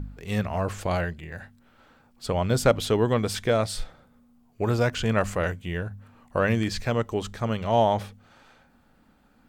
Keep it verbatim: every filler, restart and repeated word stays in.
in our fire gear. So on this episode, we're going to discuss what is actually in our fire gear. Are any of these chemicals coming off